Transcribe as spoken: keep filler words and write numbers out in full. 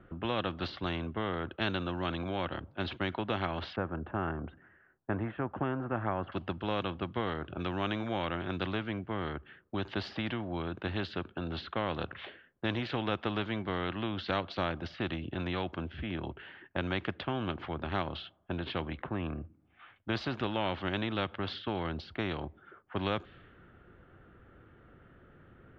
the blood of the slain bird, and in the running water, and sprinkle the house seven times. And he shall cleanse the house with the blood of the bird, and the running water, and the living bird, with the cedar wood, the hyssop, and the scarlet. Then he shall let the living bird loose outside the city in the open field, and make atonement for the house, and it shall be clean. This is the law for any leprous sore and scale, for the leper